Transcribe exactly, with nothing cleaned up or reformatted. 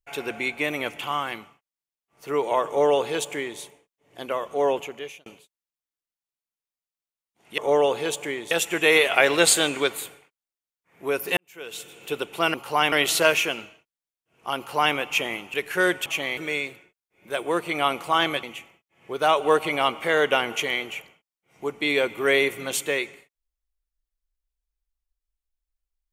to the beginning of time through our oral histories and our oral traditions. Oral histories. Yesterday I listened with, with interest to the plenary session on climate change. It occurred to me that working on climate change without working on paradigm change would be a grave mistake.